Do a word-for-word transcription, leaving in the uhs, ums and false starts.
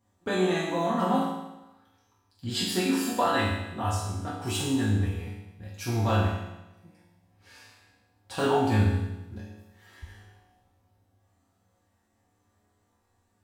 흑백여행권은 이십 세기 후반에 나왔습니다. 구십 년대 네, 중반에 찾아보면 되는